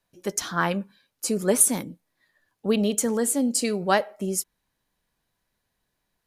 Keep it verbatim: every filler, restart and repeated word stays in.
the time to listen. We need to listen to what these